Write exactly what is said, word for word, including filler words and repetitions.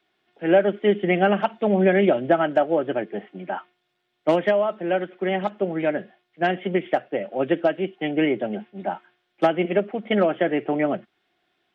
벨라루스에 진행하는 합동훈련을 연장한다고 어제 발표했습니다. 러시아와 벨라루스군의 합동훈련은 지난 십 일 시작돼 어제까지 진행될 예정이었습니다. 블라디미르 푸틴 러시아 대통령은